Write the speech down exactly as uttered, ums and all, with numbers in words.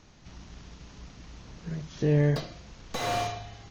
Right there.